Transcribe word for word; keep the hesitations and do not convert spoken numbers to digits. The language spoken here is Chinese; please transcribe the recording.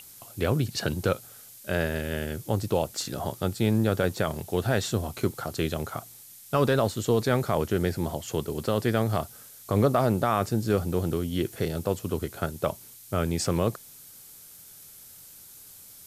聊里程的，呃，忘记多少集了哈。那今天要再讲国泰世华 Cube 卡这一张卡。那我得老实说，这张卡我觉得没什么好说的。我知道这张卡广告打很大，甚至有很多很多业配，然后到处都可以看得到。呃，你什么